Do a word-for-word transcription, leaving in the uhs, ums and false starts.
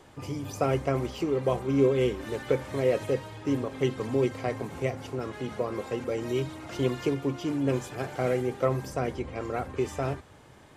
ทีมสายตามวิชุระบบ วี โอ เอ ในเปิดไงอาทิตย์ที่มาพยประมวยคายกำแพงชนำปีบอลมาพยใบนี้เพียงเชียงปูจินนังสหการในกรมสายจิตแฮมระเพซา